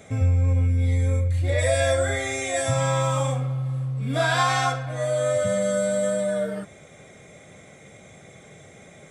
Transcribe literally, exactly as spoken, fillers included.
You carry on my